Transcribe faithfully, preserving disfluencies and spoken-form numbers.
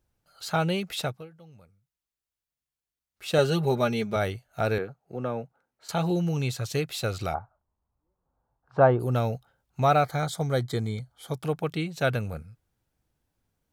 सानै फिसाफोर दंमोन। फिसाजो भबानी बाई आरो उनाव शाहू मुंनि सासे फिसाज्ला, जाय उनाव माराठा साम्रायजोनि छत्रपति जादोंमोन।